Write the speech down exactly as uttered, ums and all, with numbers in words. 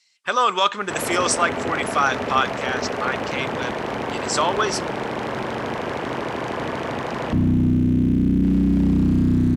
Hello and welcome to the Feels Like forty-five podcast. I'm Kate Webb, and as always,